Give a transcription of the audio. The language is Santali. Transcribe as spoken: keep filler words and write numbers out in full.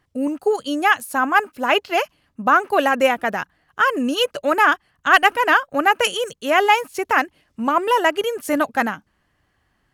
ᱩᱱᱠᱩ ᱤᱧᱟᱹᱜ ᱥᱟᱢᱟᱱ ᱯᱷᱞᱟᱭᱤᱴ ᱨᱮ ᱵᱟᱝ ᱠᱚ ᱞᱟᱫᱮ ᱟᱠᱟᱫᱟ ᱟᱨ ᱱᱤᱛ ᱚᱱᱟ ᱟᱫ ᱟᱠᱟᱱᱟ ᱚᱱᱟᱛᱮ ᱤᱧ ᱮᱭᱟᱨᱞᱟᱭᱮᱱᱥ ᱪᱮᱛᱟᱱ ᱢᱟᱢᱞᱟ ᱞᱟᱹᱜᱤᱫᱤᱧ ᱥᱮᱱᱚᱜ ᱠᱟᱱᱟ ᱾